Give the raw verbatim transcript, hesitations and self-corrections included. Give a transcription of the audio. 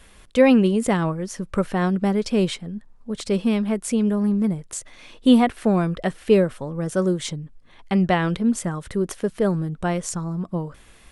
During these hours of profound meditation, which to him had seemed only minutes, he had formed a fearful resolution, and bound himself to its fulfillment by a solemn oath.